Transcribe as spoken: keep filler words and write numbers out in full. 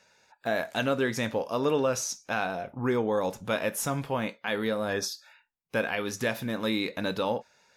Uh, another example, a little less uh, real world, but at some point I realized that I was definitely an adult.